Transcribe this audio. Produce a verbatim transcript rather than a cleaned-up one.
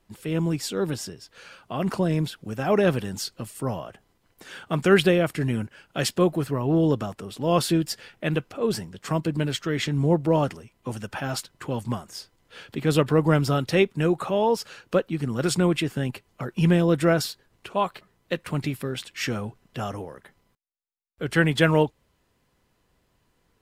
and Family Services on claims without evidence of fraud. On Thursday afternoon, I spoke with Raul about those lawsuits and opposing the Trump administration more broadly over the past twelve months. Because our program's on tape, no calls, but you can let us know what you think. Our email address, talk at twenty first show dot org. Attorney General